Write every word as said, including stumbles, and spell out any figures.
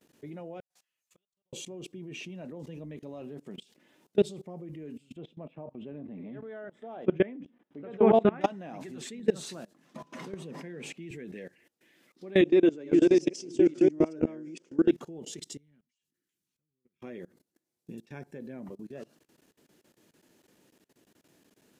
But you know what? A slow speed machine, I don't think it'll make a lot of difference. This will probably do just as much help as anything. Eh? Here we are inside. So James, we got the well done now. Get the skis in the sled. There's a pair of skis right there. What I did is I used it sixteen around an hour. It's really cold, sixteen higher. They tack that down, but we got